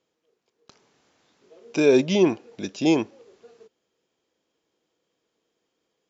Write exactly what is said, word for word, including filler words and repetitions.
тагим летим